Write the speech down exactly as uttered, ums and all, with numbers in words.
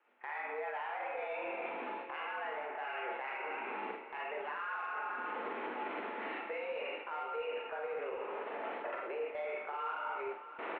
And we are awaiting another incarnation at the last stage of this Kali Yuga. This is called